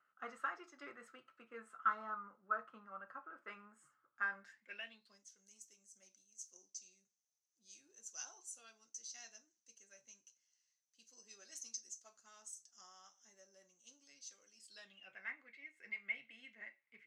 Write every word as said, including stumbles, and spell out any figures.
I decided to do it this week because I am working on a couple of things and the learning points from these things may be useful to you as well. So I want to share them because I think people who are listening to this podcast are either learning English or at least learning other languages. And it may be that if